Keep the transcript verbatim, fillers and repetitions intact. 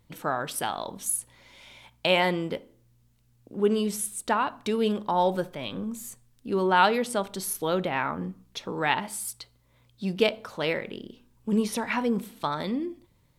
for ourselves. And when you stop doing all the things, you allow yourself to slow down, to rest, you get clarity. When you start having fun,